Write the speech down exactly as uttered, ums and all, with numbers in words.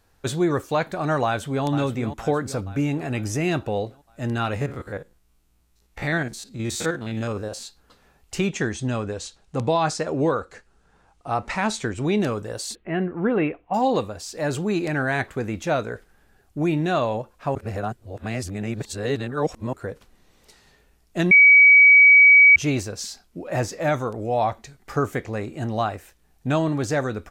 As we reflect on our lives, we all know the importance of being an example and not a hypocrite. Parents, you certainly know this. Teachers know this. The boss at work. Uh, pastors, we know this. And really, all of us, as we interact with each other, we know how to hit on hypocrite. And Jesus has ever walked perfectly in life. No one was ever the